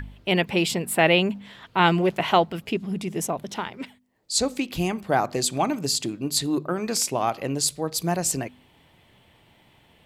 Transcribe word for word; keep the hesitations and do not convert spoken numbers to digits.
in a patient setting um, with the help of people who do this all the time. Sophie Kamprout is one of the students who earned a slot in the sports medicine.